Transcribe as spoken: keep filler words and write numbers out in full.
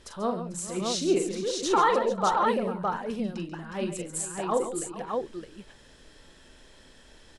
Tongue say she is with child by him, but he denies it stoutly.